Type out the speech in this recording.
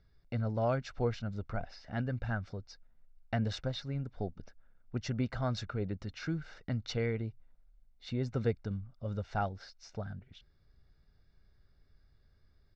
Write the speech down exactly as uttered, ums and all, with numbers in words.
in a large portion of the press and in pamphlets, and especially in the pulpit, which should be consecrated to truth and charity, she is the victim of the foulest slanders.